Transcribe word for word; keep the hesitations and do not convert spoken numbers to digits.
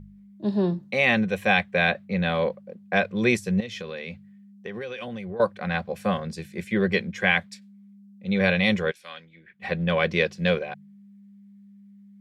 Mm-hmm. And the fact that, you know, at least initially, they really only worked on Apple phones. If if you were getting tracked and you had an Android phone, you had no idea to know that.